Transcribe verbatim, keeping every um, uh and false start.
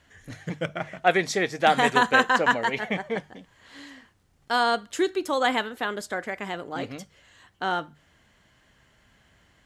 I've inserted that middle bit, don't worry. uh, truth be told, I haven't found a Star Trek I haven't liked. Mm-hmm. Uh,